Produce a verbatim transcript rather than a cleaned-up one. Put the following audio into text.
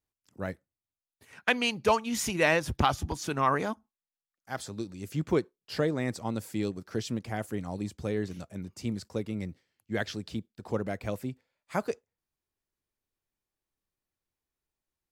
Right. I mean, don't you see that as a possible scenario? Absolutely. If you put Trey Lance on the field with Christian McCaffrey and all these players and the, and the team is clicking and you actually keep the quarterback healthy, how could